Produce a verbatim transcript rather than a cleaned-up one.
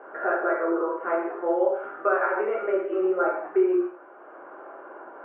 cut like a little tiny hole, but I didn't make any like big